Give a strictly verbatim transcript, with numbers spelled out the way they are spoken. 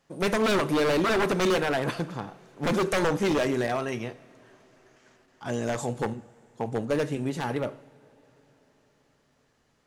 ไม่ต้องเลือกหรอกเรียนอะไรเลือกว่าจะไม่เรียนอะไรมากกว่ามันก็ต้องลงที่เหลืออยู่แล้วอะไรอย่างเงี้ยเออแล้วของผมของผมก็จะทิ้งวิชาที่แบบ